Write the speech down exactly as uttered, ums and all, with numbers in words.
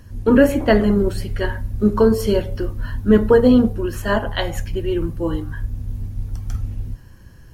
Un recital de música, un concierto, me puede impulsar a escribir un poema.